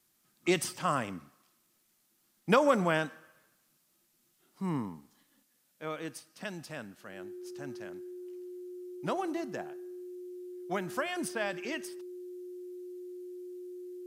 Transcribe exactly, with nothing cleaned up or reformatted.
It's time. No one went, hmm. Oh, it's ten ten, Fran. It's ten ten. No one did that. When Fran said, it's